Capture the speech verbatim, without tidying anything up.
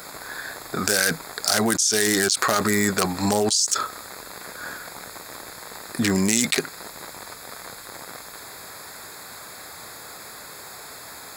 that I would say is probably the most unique